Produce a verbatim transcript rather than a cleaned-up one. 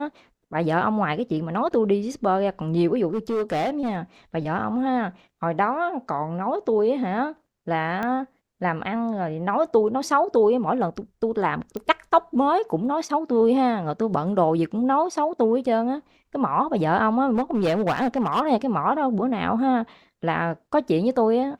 bà vợ ông ngoài cái chuyện mà nói tôi đi với shipper ra còn nhiều ví dụ tôi chưa kể nha. Bà vợ ông ha, hồi đó còn nói tôi á hả là làm ăn rồi nói tôi nói xấu tôi mỗi lần tôi tôi làm tôi cắt tóc mới cũng nói xấu tôi ha, rồi tôi bận đồ gì cũng nói xấu tôi hết trơn á. Cái mỏ bà vợ ông á, mất ông về ông quản là cái mỏ này cái mỏ đó bữa nào ha là có chuyện với tôi á